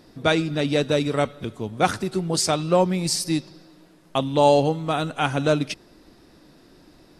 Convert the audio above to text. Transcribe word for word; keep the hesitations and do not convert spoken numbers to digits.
بین یدی ربکم، وقتی تو مصلا می ایستید اللهم ان اهلل